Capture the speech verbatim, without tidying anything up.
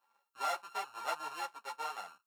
ইয়াৰ পিছত বুঢ়া বুঢ়ীয়ে পুতেকৰ নাম